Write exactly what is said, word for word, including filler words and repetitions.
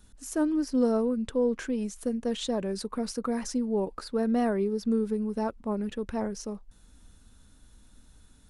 The sun was low and tall trees sent their shadows across the grassy walks where Mary was moving without bonnet or parasol.